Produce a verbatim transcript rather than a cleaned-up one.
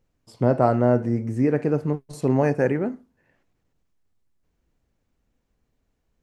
سمعت عنها، دي جزيرة كده في نص المايه تقريبا.